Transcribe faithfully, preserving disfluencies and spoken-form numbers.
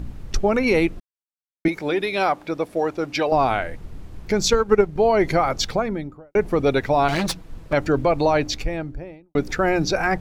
twenty-eight week leading up to the fourth of July. Conservative boycotts claiming credit for the declines after Bud Light's campaign with trans activists